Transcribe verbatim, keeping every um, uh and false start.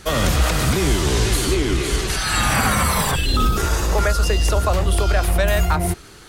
News. News. Começa essa edição falando sobre a fé... A...